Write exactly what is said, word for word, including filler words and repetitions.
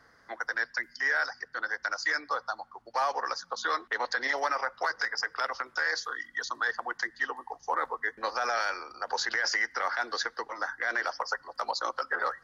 Tenemos que tener tranquilidad, las gestiones se están haciendo, estamos preocupados por la situación, hemos tenido buenas respuestas, hay que ser claros frente a eso y eso me deja muy tranquilo, muy conforme porque nos da la, la posibilidad de seguir trabajando, ¿cierto?, con las ganas y la fuerza que lo estamos haciendo hasta el día de hoy.